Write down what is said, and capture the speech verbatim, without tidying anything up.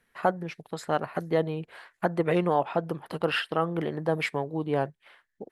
حد مش مقتصر على حد يعني، حد بعينه او حد محتكر الشطرنج، لان ده مش موجود يعني.